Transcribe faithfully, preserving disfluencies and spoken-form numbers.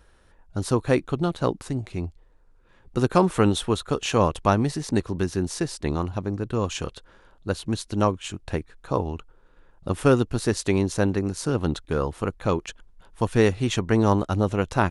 and so Kate could not help thinking. But the conference was cut short by Missus Nickleby's insisting on having the door shut, lest Mister Noggs should take cold, and further persisting in sending the servant girl for a coach, for fear he should bring on another attack